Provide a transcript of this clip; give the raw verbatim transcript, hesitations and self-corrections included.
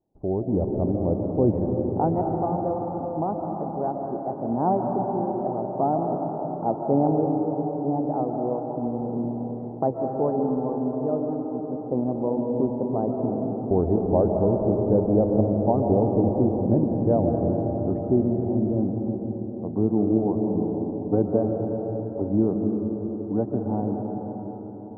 for the upcoming legislation. Our next farm bill must address the economic security of our farmers, our families, and our rural communities by supporting a more resilient and sustainable food supply chain. For his part, Bosa said the upcoming farm bill faces many challenges. Our city pandemic, a brutal war, breadbasket of Europe, record high